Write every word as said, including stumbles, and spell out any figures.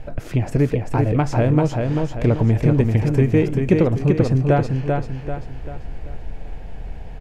Finestrite. Además, sabemos, sabemos que la combinación de Finestrite y Keto Corazón presenta